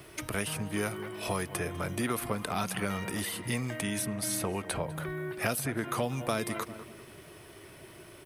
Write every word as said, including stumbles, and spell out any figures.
sprechen wir heute, mein lieber Freund Adrian und ich, in diesem Soul Talk. Herzlich willkommen bei die